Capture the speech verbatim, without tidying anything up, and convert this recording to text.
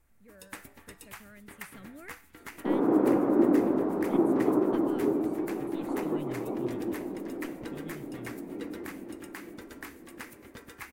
your cryptocurrency somewhere.